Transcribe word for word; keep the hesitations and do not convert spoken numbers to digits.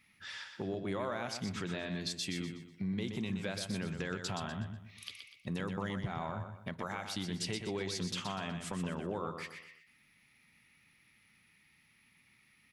But what we are asking for them is to make an investment of their time and their brain power, and perhaps even take away some time from their work